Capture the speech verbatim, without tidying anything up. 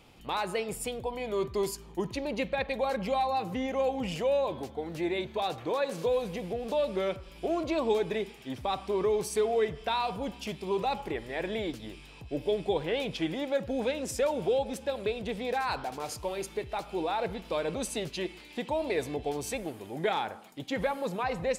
Mas em cinco minutos, o time de Pep Guardiola virou o jogo, com direito a dois gols de Gundogan, um de Rodri e faturou seu oitavo título da Premier League. O concorrente, Liverpool, venceu o Wolves também de virada, mas com a espetacular vitória do City, ficou mesmo com o segundo lugar. E tivemos mais desse